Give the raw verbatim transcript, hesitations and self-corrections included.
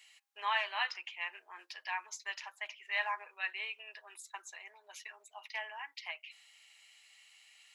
neue Leute kennen. Und da mussten wir tatsächlich sehr lange überlegen, uns daran zu erinnern, dass wir uns auf der LearnTech